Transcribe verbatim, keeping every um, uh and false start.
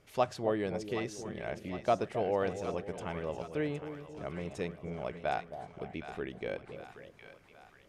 Flex Warrior in this case, you know, if you got the Troll Aura instead of like the tiny level three, you know, main tanking like that would be pretty good.